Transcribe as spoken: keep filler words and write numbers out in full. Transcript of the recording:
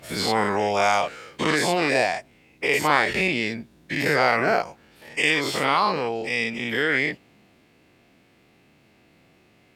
just want to roll out. But it's only that, in my opinion, because I don't know. It was phenomenal and very